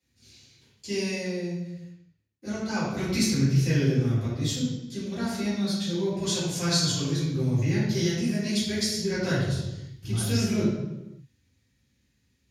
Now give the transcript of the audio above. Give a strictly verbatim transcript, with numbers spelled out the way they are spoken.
Και ρωτάω, ρωτήστε με τι θέλετε να απαντήσω και μου γράφει ένας, ξέρω εγώ, πώς αποφάσισες να ασχοληθείς με την κομμωδία και γιατί δεν έχεις παίξει τις πειρατάκες. Και τους θέλω,